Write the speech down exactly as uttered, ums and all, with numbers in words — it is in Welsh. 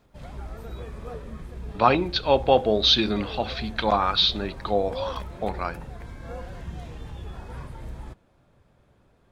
Faint o bobl sydd yn hoffi glas neu goch orau?